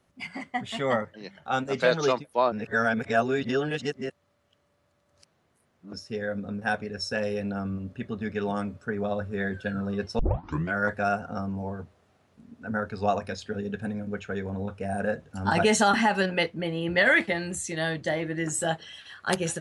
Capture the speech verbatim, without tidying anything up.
For sure. Yeah. Um, they I've generally had some fun here. I'm here. I'm, I'm happy to say, and um, people do get along pretty well here. Generally, it's America, um, or America's a lot like Australia, depending on which way you want to look at it. Um, I guess I haven't met many Americans. You know, David is, uh, I guess, the